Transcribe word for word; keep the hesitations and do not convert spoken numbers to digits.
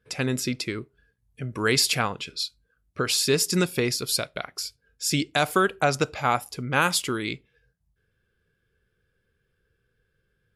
tendency to embrace challenges, persist in the face of setbacks, see effort as the path to mastery,